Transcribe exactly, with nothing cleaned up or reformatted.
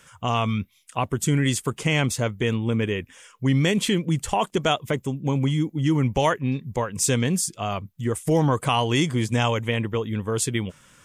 Um, opportunities for camps have been limited. We mentioned, we talked about, in fact, when we, you, you and Barton, Barton Simmons, uh, your former colleague, who's now at Vanderbilt University,